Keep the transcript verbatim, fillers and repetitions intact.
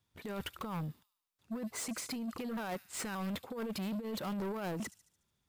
dot com with sixteen kilohertz sound quality built on the world's